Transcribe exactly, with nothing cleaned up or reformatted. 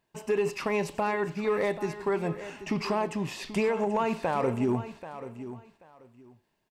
that has transpired here at this prison to try to scare the life out of you.